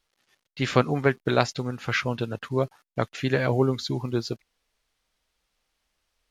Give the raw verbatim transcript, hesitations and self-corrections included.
Die von Umweltbelastungen verschonte Natur lockt viele Erholungssuchende.